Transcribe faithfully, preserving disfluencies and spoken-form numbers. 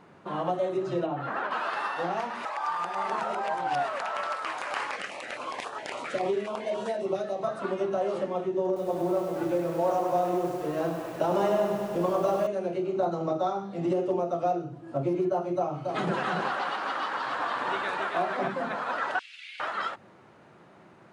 麻烦啲錢啦，ya. Sabi naman kanina, di ba? Dapat sumunod tayo sa mga tuturo ng magulang, magbigay ng moral values, ganyan. Tama yan. Yung mga bagay na nakikita ng mata, hindi yan tumatagal. Nakikita kita.